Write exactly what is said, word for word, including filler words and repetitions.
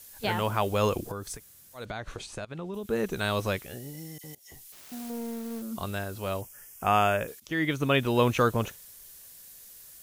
Yeah. I don't know how well it works. Like, I brought it back for seven a little bit, and I was like, eh, mm. on that as well. Uh, Kiri gives the money to the loan shark. Loan shark